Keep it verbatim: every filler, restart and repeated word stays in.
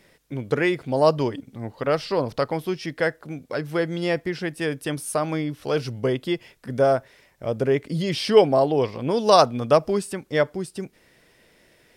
Ну, Дрейк молодой. Ну, хорошо. Но в таком случае, как вы мне опишете тем самые флешбеки, когда Дрейк еще моложе. Ну, ладно, допустим, и опустим...